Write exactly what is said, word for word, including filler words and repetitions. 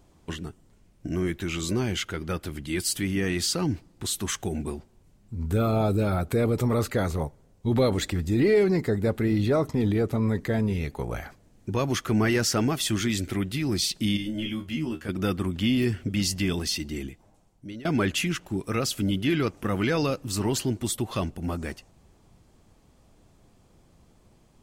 Можно. Ну и ты же знаешь, когда-то в детстве я и сам пастушком был. Да, да, ты об этом рассказывал. У бабушки в деревне, когда приезжал к ней летом на каникулы. Бабушка моя сама всю жизнь трудилась и не любила, когда другие без дела сидели. Меня, мальчишку, раз в неделю отправляла взрослым пастухам помогать.